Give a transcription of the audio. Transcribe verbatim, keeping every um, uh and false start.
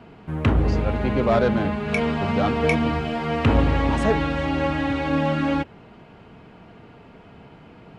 इस लड़की के बारे में कुछ जानते हो?